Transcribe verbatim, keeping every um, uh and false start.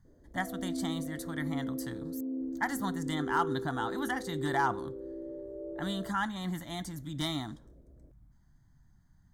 That's what they changed their Twitter handle to. I just want this damn album to come out. It was actually a good album. I mean, Kanye and his antics be damned.